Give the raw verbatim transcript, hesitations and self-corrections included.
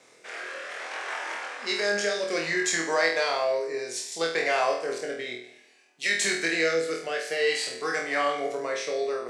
evangelical YouTube right now is flipping out. There's going to be YouTube videos with my face and Brigham Young over my shoulder